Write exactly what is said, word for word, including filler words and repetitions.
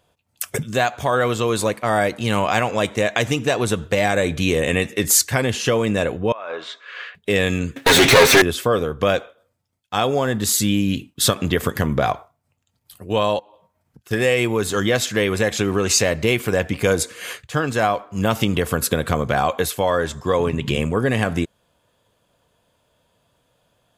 that part I was always like, all right, you know, I don't like that. I think that was a bad idea. And it, it's kind of showing that it was in as we go through this further. But I wanted to see something different come about. Well, today was, or yesterday was actually a really sad day for that, because it turns out nothing different is going to come about as far as growing the game. We're going to have the